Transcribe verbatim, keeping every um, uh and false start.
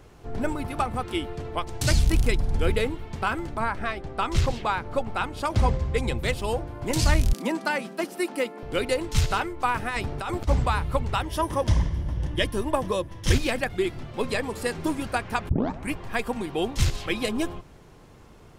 năm mươi tiểu bang Hoa Kỳ hoặc Textticket gửi đến tám ba hai tám không ba không tám sáu không để nhận vé số. Nhanh tay, nhanh tay, Textticket gửi đến tám ba hai tám không ba không tám sáu không. Giải thưởng bao gồm bảy giải đặc biệt, mỗi giải một xe Toyota Camry hai không một bốn, bảy giải nhất